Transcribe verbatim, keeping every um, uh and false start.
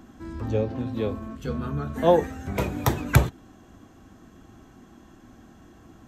Joke, joke. Joke mama. Oh.